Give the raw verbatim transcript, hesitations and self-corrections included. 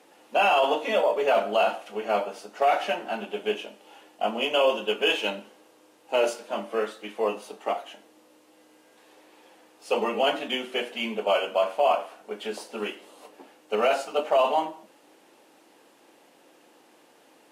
Now, looking at what we have left, we have a subtraction and a division. And we know the division has to come first before the subtraction. So we're going to do fifteen divided by five, which is three. The rest of the problem